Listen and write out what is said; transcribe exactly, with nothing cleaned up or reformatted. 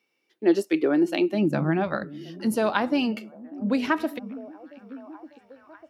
you know, just be doing the same things over and over. And so I think we have to figure